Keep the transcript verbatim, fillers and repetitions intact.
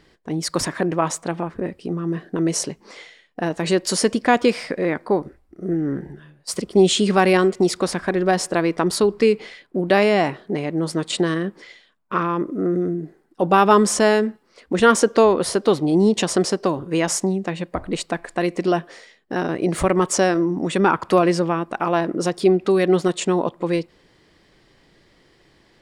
ta nízkosacharidová strava, jaký máme na mysli. Takže co se týká těch jako hmm, striktnějších variant nízkosacharidové stravy, tam jsou ty údaje nejednoznačné a hmm, obávám se, možná se to, se to změní, časem se to vyjasní, takže pak, když tak tady tyhle uh, informace můžeme aktualizovat, ale zatím tu jednoznačnou odpověď